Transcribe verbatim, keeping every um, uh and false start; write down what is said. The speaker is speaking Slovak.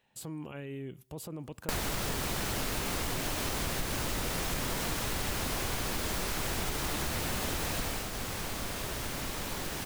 Som aj v poslednom podcaste...